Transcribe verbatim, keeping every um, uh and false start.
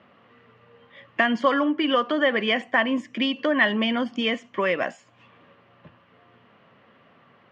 Tan solo un piloto debería estar inscrito en al menos diez pruebas.